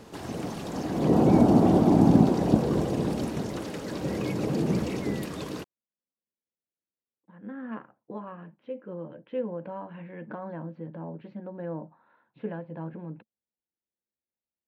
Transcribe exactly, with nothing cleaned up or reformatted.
哇，那哇，这个这个我倒还是刚了解到，我之前都没有去了解到这么多。